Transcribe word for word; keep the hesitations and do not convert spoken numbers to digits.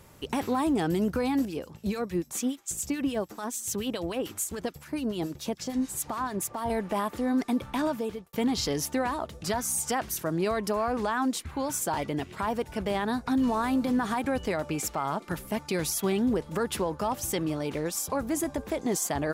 At Langham in Grandview, your boutique Studio Plus suite awaits with a premium kitchen, spa-inspired bathroom, and elevated finishes throughout. Just steps from your door, lounge poolside in a private cabana, unwind in the hydrotherapy spa, perfect your swing with virtual golf simulators, or visit the fitness center